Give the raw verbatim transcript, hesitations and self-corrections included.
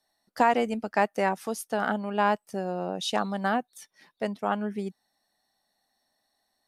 care, din păcate, a fost anulat și amânat pentru anul viitor.